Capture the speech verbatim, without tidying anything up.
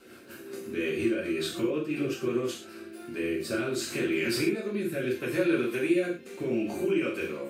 de Hilary Scott y los coros de Charles Kelly. Enseguida comienza el especial de lotería con Julio Otero.